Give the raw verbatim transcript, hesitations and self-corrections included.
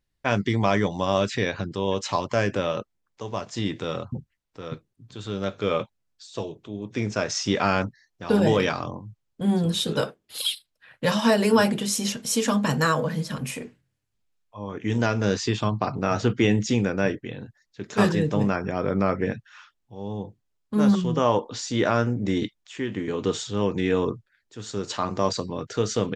看兵马俑吗？而且很多朝代的都把自己的的，就是那个首都定在西安，然后洛对，阳，是嗯，不是？是的。然后还有另外一个就西双西双版纳，我很想去。哦，云南的西双版纳是边境的那一边，就靠近对对对，东南亚的那边。哦，那说嗯。到西安，你去旅游的时候，你有就是尝到什么特色美